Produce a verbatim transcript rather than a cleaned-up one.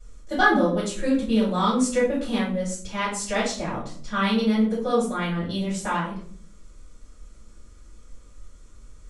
The bundle, which proved to be a long strip of canvas, Tad stretched out, tying an end of the clothesline on either side.